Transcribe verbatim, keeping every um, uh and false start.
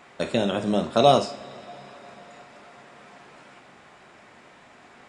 كان عثمان خلاص